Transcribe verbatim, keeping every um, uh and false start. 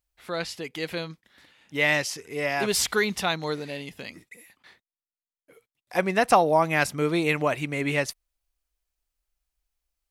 for us to give him. Yes, yeah. It was screen time more than anything. I mean, that's a long-ass movie, and what, he maybe has